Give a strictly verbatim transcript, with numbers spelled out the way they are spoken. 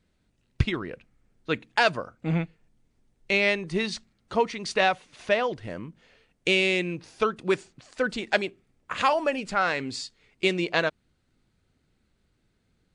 period. Like, ever. Mm-hmm. And his coaching staff failed him in thir- with thirteen. I mean, how many times in the N F L